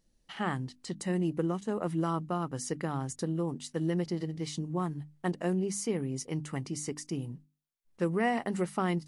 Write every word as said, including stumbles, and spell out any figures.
Hand to Tony Bellotto of La Barba Cigars to launch the limited edition one and only series in twenty sixteen. The rare and refined